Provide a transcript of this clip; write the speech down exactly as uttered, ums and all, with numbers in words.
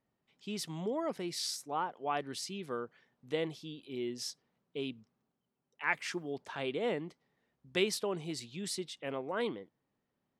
He's more of a slot wide receiver than he is a actual tight end based on his usage and alignment.